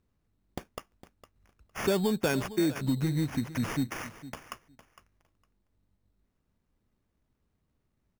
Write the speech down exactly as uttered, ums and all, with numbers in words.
seven times eight go give you fifty-six.